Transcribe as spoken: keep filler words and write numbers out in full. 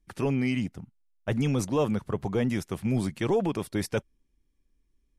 электронный ритм. Одним из главных пропагандистов музыки роботов, то есть так